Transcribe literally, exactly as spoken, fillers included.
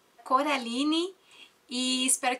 Coraline e espero